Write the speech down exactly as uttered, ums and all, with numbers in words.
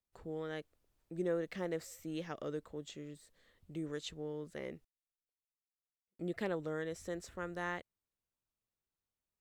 cool, and like, you know, to kind of see how other cultures do rituals, and you kind of learn a sense from that.